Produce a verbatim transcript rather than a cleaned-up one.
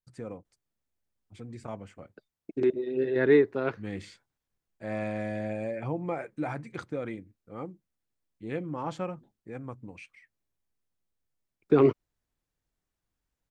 اختيارات عشان دي صعبة شوية. يا ريت اه. ماشي. آه هم لا هديك اختيارين تمام، يا اما عشرة يا اما اتناشر. يلا.